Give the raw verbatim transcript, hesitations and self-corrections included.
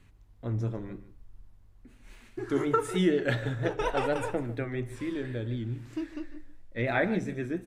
unserem Domizil, also unserem Domizil in Berlin. Ey, eigentlich sind wir sitzen